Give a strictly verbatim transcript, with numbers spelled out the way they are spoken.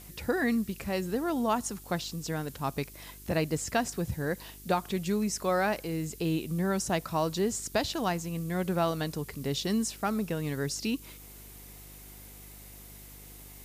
turn because there were lots of questions around the topic that I discussed with her. Doctor Julie Skora is a neuropsychologist specializing in neurodevelopmental conditions from McGill University.